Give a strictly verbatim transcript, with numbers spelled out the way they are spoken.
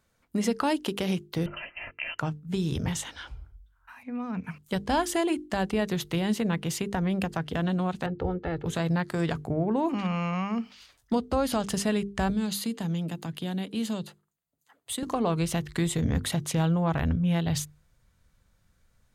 niin se kaikki kehittyy viimeisenä. Aivan. Ja tämä selittää tietysti ensinnäkin sitä, minkä takia ne nuorten tunteet usein näkyy ja kuuluu. Mm. Mutta toisaalta se selittää myös sitä, minkä takia ne isot psykologiset kysymykset siellä nuoren mielessä